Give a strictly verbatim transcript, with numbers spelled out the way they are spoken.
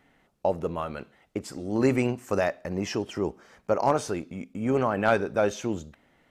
of the moment. It's living for that initial thrill. But honestly, you, you and I know that those thrills